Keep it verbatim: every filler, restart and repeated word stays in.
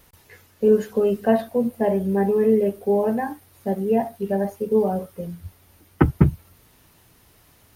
Eusko Ikaskuntzaren Manuel Lekuona saria irabazi du aurten.